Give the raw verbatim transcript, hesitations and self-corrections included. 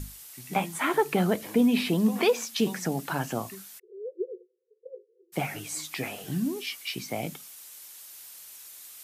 Let's have a go at finishing this jigsaw puzzle. Very strange, she said.